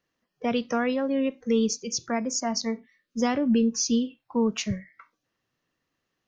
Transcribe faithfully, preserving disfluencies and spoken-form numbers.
territorially replaced its predecessor Zarubintsy culture.